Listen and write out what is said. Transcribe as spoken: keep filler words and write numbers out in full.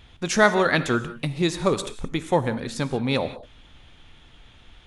The traveler entered, and his host put before him a simple meal.